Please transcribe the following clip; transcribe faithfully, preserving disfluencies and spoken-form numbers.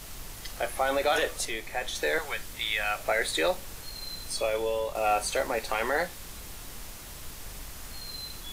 I finally got it to catch there with the uh, fire steel. So I will uh, start my timer.